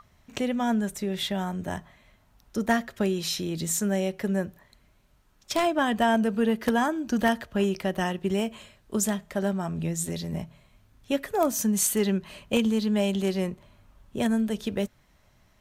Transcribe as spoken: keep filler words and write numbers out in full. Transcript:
Hikayemi anlatıyor şu anda. Dudak payı şiiri Suna Yakın'ın. Çay bardağında bırakılan dudak payı kadar bile uzak kalamam gözlerine. Yakın olsun isterim ellerime ellerin, yanındaki bet